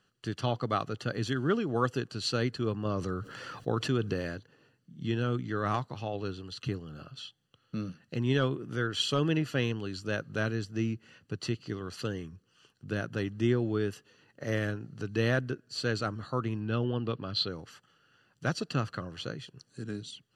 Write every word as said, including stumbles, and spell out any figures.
to talk about the, t- is it really worth it to say to a mother or to a dad, you know, your alcoholism is killing us. Mm. And, you know, there's so many families that that is the particular thing that they deal with. And the dad says, I'm hurting no one but myself. That's a tough conversation. It is.